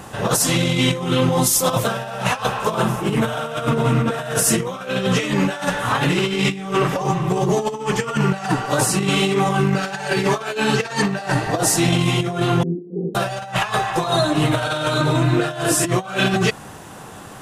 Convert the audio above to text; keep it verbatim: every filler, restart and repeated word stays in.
وصي المصطفى حقا إمام الناس والجنة، علي حبه جنة وسيم النار والجنة. وصي المصطفى حقا إمام الناس والجنة.